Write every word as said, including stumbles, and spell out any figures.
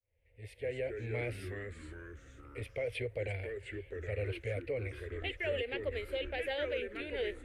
es que haya más espacio para, para los peatones. El problema comenzó el pasado veintiuno de julio.